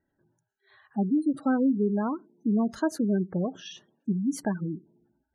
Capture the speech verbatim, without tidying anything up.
À deux ou trois rues de là, il entra sous un porche, il disparut.